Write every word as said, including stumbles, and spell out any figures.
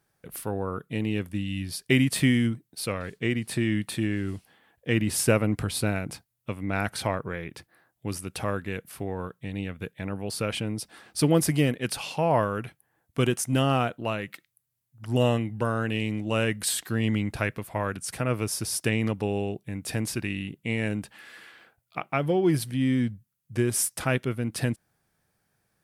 for any of these eighty-two, sorry, eighty-two to eighty-seven percent of max heart rate was the target for any of the interval sessions. So once again, it's hard, but it's not like lung burning, leg screaming type of hard. It's kind of a sustainable intensity. And I've always viewed this type of intensity